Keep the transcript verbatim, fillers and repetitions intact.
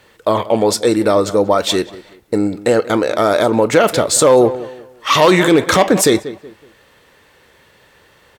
uh, almost eighty dollars to go watch it in uh, Alamo Drafthouse. So how are you going to compensate